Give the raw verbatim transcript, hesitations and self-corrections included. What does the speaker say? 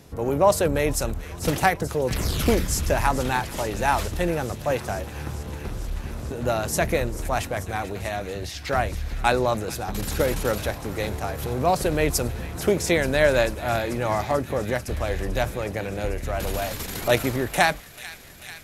But we've also made some, some tactical tweaks to how the map plays out, depending on the play type. The second flashback map we have is Strike. I love this map. It's great for objective game types. And we've also made some tweaks here and there that uh, you know, our hardcore objective players are definitely going to notice right away. Like if you're cap